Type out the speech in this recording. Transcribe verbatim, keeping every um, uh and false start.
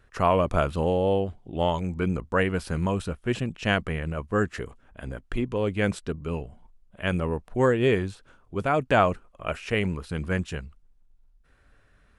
Trollope has all along been the bravest and most efficient champion of virtue and the people against the bill, and the report is, without doubt, a shameless invention.